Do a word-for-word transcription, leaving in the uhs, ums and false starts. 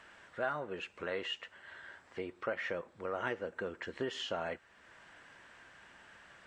valve is placed, the pressure will either go to this side